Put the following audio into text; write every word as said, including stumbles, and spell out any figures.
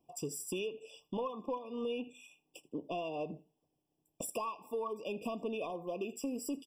to see it. More importantly, uh, Scott, Forbes, and company are ready to secure